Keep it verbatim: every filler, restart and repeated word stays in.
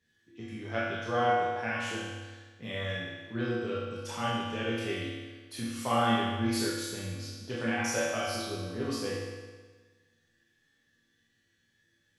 if you have the drive, the passion, and really the the time to dedicate to find and research things, different asset classes within real estate,